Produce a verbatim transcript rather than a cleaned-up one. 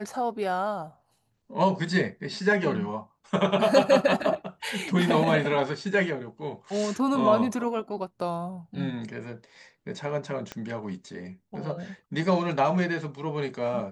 사업이야. 어, 그치? 그 시작이 응. 어려워. 돈이 너무 많이 들어가서 시작이 어렵고, 어, 돈은 많이 어, 들어갈 것 같다. 응. 음, 그래서 차근차근 준비하고 있지. 그래서 어. 네가 오늘 나무에 대해서 물어보니까